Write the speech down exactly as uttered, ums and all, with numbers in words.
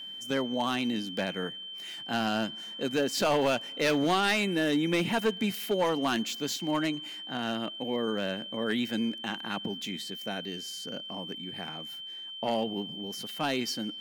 Their wine is better. Uh, the, so uh, wine, uh, you may have it before lunch this morning, uh, or uh, or even uh, apple juice if that is uh, all that you have. All will, will suffice, and